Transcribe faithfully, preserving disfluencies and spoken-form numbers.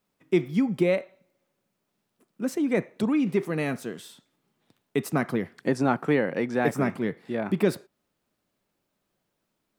if you get, let's say you get three different answers, it's not clear. It's not clear, exactly. It's not clear. Yeah. Because